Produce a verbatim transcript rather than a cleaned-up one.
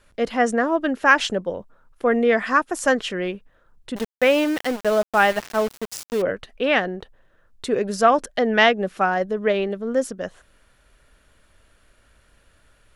It has now been fashionable for near half a century to defame and vilify the house of Stuart, and to exalt and magnify the reign of Elizabeth.